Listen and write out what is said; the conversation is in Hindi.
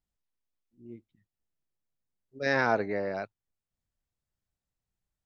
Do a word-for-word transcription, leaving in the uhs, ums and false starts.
ठीक है। मैं हार गया यार।